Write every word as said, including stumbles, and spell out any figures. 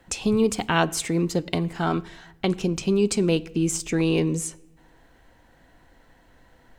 Continue to add streams of income and continue to make these streams